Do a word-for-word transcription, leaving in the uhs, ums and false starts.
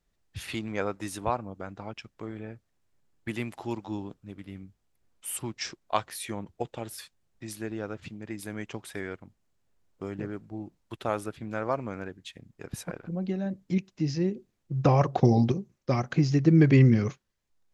film ya da dizi var mı? Ben daha çok böyle bilim kurgu, ne bileyim, suç, aksiyon, o tarz dizileri ya da filmleri izlemeyi çok seviyorum. Böyle bir bu bu tarzda filmler var mı önerebileceğin ya vesaire? Aklıma gelen ilk dizi Dark oldu. Dark'ı izledim mi bilmiyorum.